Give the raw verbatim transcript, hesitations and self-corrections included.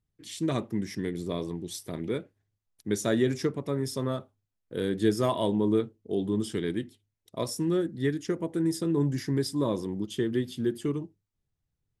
kişinin de hakkını düşünmemiz lazım bu sistemde. Mesela yeri çöp atan insana e, ceza almalı olduğunu söyledik. Aslında yeri çöp atan insanın onu düşünmesi lazım. Bu çevreyi kirletiyorum.